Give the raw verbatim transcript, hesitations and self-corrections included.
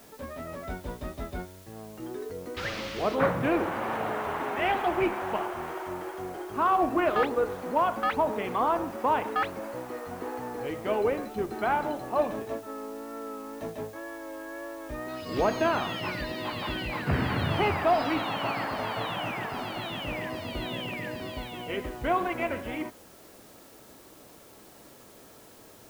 What'll it do? Nail the weak spot. How will the SWAT Pokemon fight? They go into battle poses. What now? Hit the weak spot. It's building energy.